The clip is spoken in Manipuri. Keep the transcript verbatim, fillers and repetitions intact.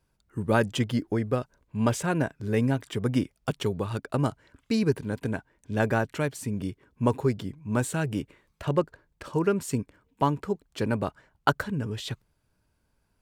ꯔꯥꯖ꯭ꯌꯒꯤ ꯑꯣꯏꯕ ꯃꯁꯥꯅ ꯂꯩꯉꯥꯛꯆꯕꯒꯤ ꯑꯆꯧꯕ ꯍꯛ ꯑꯃ ꯄꯤꯕꯇ ꯅꯠꯇꯅ ꯅꯥꯒꯥ ꯇ꯭ꯔꯥꯏꯕꯁꯤꯡꯒꯤ ꯃꯈꯣꯏꯒꯤ ꯃꯁꯥꯒꯤ ꯊꯕꯛ ꯊꯧꯔꯝꯁꯤꯡ ꯄꯥꯡꯊꯣꯛꯆꯅꯕ ꯑꯈꯟꯅꯕ ꯁꯛ